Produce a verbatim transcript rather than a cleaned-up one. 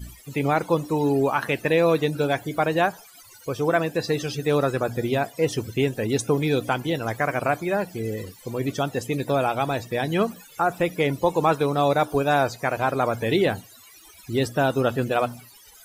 continuar con tu ajetreo yendo de aquí para allá, pues seguramente seis o siete horas de batería es suficiente. Y esto unido también a la carga rápida, que como he dicho antes tiene toda la gama este año, hace que en poco más de una hora puedas cargar la batería. Y esta duración de la batería